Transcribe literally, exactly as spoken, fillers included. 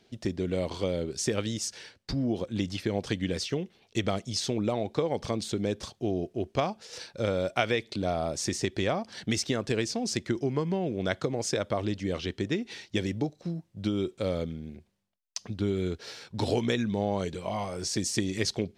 et de leurs euh, services pour les différentes régulations, eh ben, ils sont là encore en train de se mettre au, au pas euh, avec la C C P A. Mais ce qui est intéressant, c'est qu'au moment où on a commencé à parler du R G P D, il y avait beaucoup de... Euh, de grommellements et de oh, c'est, c'est, est-ce qu'on